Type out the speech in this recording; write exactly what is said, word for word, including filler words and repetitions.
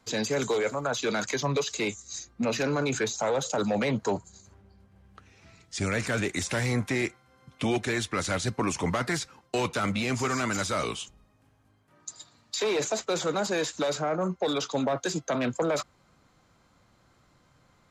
presencia del gobierno nacional, que son los que no se han manifestado hasta el momento. Señor alcalde, ¿esta gente tuvo que desplazarse por los combates o también fueron amenazados? Sí, estas personas se desplazaron por los combates y también por las